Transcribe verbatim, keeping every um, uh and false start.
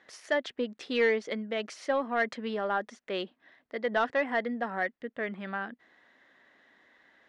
such big tears and begged so hard to be allowed to stay that the doctor hadn't the heart to turn him out.